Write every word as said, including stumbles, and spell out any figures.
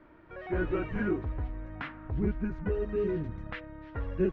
There's a deal with this money.